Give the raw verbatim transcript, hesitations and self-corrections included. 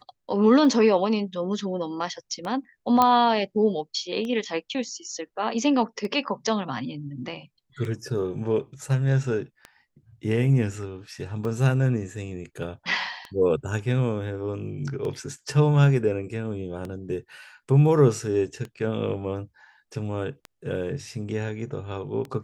어, 물론 저희 어머니는 너무 좋은 엄마셨지만 엄마의 도움 없이 아기를 잘 키울 수 있을까? 이 생각 되게 걱정을 많이 했는데 그렇죠. 뭐 살면서 여행 연습 없이 한 번 사는 인생이니까 뭐 다 경험해본 거 없어서 처음 하게 되는 경험이 많은데 부모로서의 첫 경험은 정말 어, 신기하기도 하고